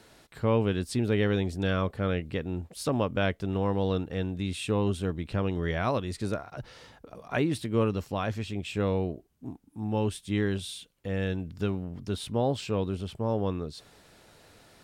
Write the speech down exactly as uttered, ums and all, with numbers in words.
COVID, it seems like everything's now kind of getting somewhat back to normal, and, and these shows are becoming realities. Because I, I used to go to the fly fishing show most years, and the the small show, there's a small one that's